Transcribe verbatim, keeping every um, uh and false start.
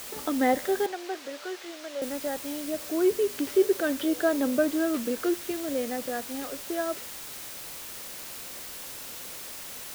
America का number बिल्कुल free में लेना चाहते हैं या कोई भी किसी भी कंट्री का नंबर जो है वो बिल्कुल फ्री में लेना चाहते हैं, उससे आप